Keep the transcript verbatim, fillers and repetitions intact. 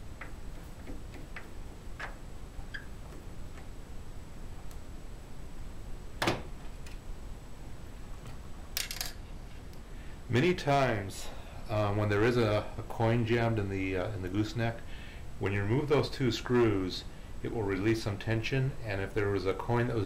Many times, um, when there is a, a coin jammed in the uh, in the gooseneck, when you remove those two screws, it will release some tension, and if there was a coin that was